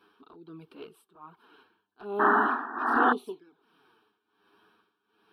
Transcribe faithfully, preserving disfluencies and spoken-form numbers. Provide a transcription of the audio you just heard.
udomiteljstva. Uh,